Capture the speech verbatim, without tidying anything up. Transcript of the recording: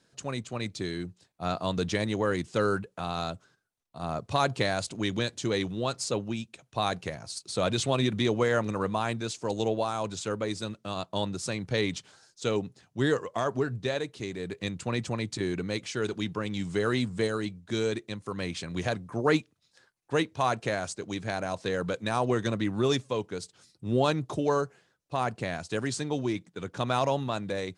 twenty twenty-two, uh, on the January third uh, uh, podcast, we went to a once a week podcast. So I just wanted you to be aware. I'm going to remind this for a little while, just so everybody's in, uh, on the same page. So we're are, we're dedicated in twenty twenty-two to make sure that we bring you very, very good information. We had great, great podcasts that we've had out there, but now we're going to be really focused. One core podcast every single week that'll come out on Monday